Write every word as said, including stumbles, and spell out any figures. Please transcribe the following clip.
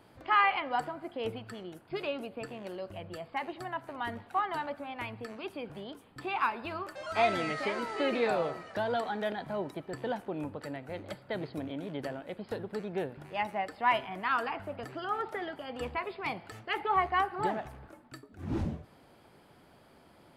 Hi and welcome to K Z T V. Today we're taking a look at the establishment of the month for November twenty nineteen, which is the K R U Animation Studio. Kalau anda nak tahu, kita telah pun memperkenalkan establishment ini di dalam episod dua puluh tiga. Yes, that's right. And now let's take a closer look at the establishment. Let's go, Haikal. Come on.